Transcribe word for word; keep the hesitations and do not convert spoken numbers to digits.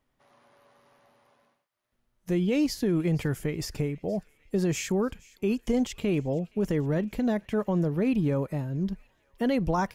The Yaesu interface cable is a short eighth inch cable with a red connector on the radio end and a black